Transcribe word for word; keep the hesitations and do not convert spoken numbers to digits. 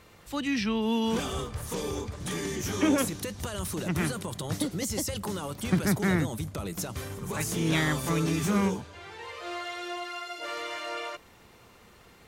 L'info du jour. L'info du jour. C'est peut-être pas l'info la plus importante, mais c'est celle qu'on a retenue parce qu'on avait envie de parler de ça. Voici l'info du jour.